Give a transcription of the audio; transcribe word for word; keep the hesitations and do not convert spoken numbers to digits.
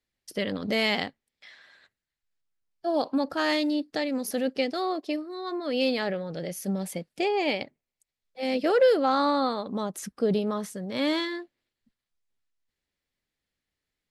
してるので、そう、もう買いに行ったりもするけど、基本はもう家にあるもので済ませて、で、夜は、まあ作りますね。